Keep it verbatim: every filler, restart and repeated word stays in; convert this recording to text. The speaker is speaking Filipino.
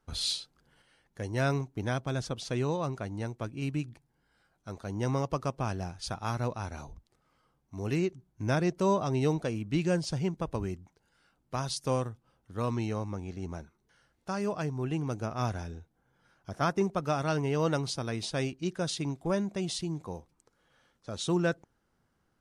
Kanyang pinapalasap sa iyo ang kanyang pag-ibig, ang kanyang mga pagkapala sa araw-araw. Muli, narito ang iyong kaibigan sa Himpapawid, Pastor Romeo Mangiliman. Tayo ay muling mag-aaral at ating pag-aaral ngayon ang salaysay ika-singkwenta y singko sa sulat